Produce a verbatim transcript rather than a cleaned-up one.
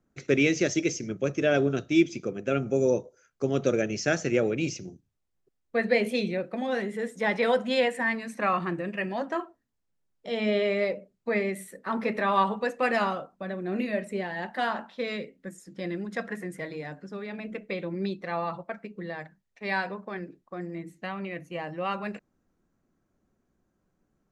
experiencia, así que si me puedes tirar algunos tips y comentar un poco cómo te organizás, sería buenísimo. Pues ve, sí, yo como dices, ya llevo diez años trabajando en remoto, eh, pues aunque trabajo pues para, para una universidad de acá que pues tiene mucha presencialidad, pues obviamente, pero mi trabajo particular que hago con, con esta universidad lo hago en